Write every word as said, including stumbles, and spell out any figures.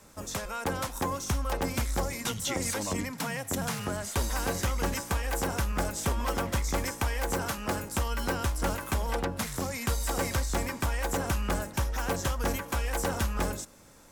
چقدرم خوش اومدی خواهی دوتایی بشینیم پایتم من هر جا بری پایتم من شما رو بچینی پایتم من تو لبتر کن میخوایی دوتایی بشینیم پایتم من هر جا بری پایتم من